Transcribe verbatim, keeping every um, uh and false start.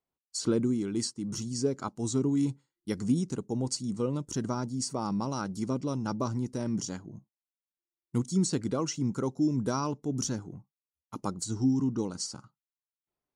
Sleduji listy břízek a pozoruji, jak vítr pomocí vln předvádí svá malá divadla na bahnitém břehu. Nutím se k dalším krokům dál po břehu a pak vzhůru do lesa.